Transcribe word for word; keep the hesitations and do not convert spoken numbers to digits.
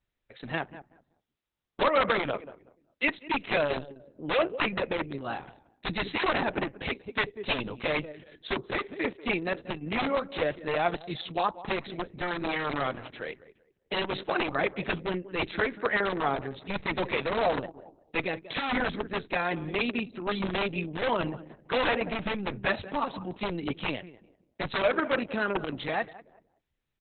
Jackson happy. Why do I bring it up? It's because one thing that made me laugh. Did you see what happened at pick fifteen, okay? So pick fifteen, that's the New York Jets. They obviously swapped picks with, during the Aaron Rodgers trade. And it was funny, right? Because when they trade for Aaron Rodgers, you think, okay, they're all in. They got two years with this guy, maybe three, maybe one. Go ahead and give him the best possible team that you can. And so everybody kind of, when Jack